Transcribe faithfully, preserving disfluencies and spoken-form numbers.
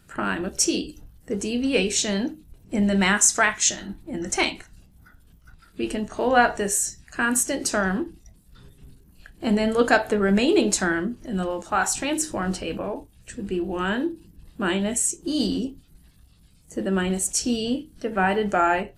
prime of t, the deviation in the mass fraction in the tank. We can pull out this constant term and then look up the remaining term in the Laplace transform table, which would be one minus e to the minus t divided by